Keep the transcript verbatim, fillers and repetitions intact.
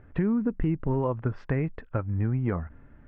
To the People of the State of New York.